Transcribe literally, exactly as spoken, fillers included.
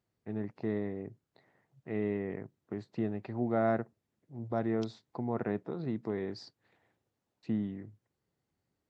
en el que eh, pues tiene que jugar varios como retos y pues sí,